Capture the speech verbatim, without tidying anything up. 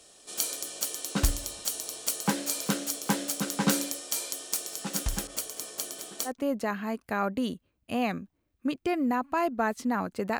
ᱛᱮ ᱡᱟᱦᱟᱸᱭ ᱠᱟᱹᱣᱰᱤ ᱮᱢ ᱢᱤᱫᱴᱟᱝ ᱱᱟᱯᱟᱭ ᱵᱟᱪᱷᱱᱟᱣ ᱪᱮᱫᱟᱜ